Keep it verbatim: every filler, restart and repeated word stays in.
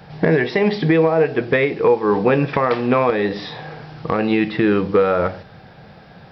And there seems to be a lot of debate over wind farm noise on YouTube. Uh,